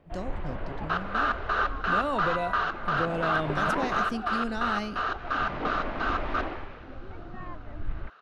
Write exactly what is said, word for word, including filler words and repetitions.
adulthood to do all that. No, but, uh, but, um... That's why I think you and I